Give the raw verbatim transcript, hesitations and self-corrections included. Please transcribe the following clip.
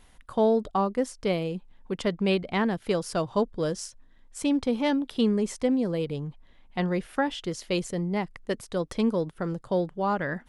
cold August day, which had made Anna feel so hopeless, seemed to him keenly stimulating, and refreshed his face and neck that still tingled from the cold water.